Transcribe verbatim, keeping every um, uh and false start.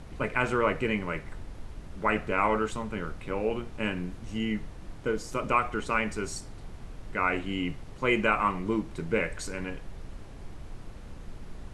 like as they're like getting like wiped out or something or killed, and he, the Doctor Scientist guy, he played that on loop to Bix, and it